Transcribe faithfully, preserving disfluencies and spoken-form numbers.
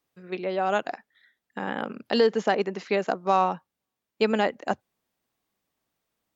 vilja göra det. Um, lite så här identifiera så här, vad, jag menar att